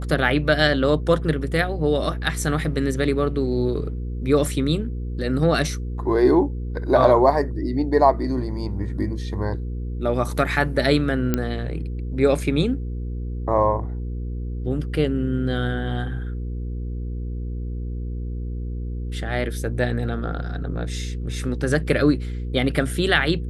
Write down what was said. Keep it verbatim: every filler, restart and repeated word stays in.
اكتر لعيب بقى اللي هو البارتنر بتاعه هو أح- احسن واحد بالنسبه لي برضو، بيقف يمين لان هو اشو. كويو. لا، اه، لو واحد يمين بيلعب بايده اليمين مش بايده الشمال. لو هختار حد ايمن آه، بيقف يمين، اه. ممكن آه، مش عارف صدقني، انا ما انا مش مش متذكر قوي. يعني كان في لعيب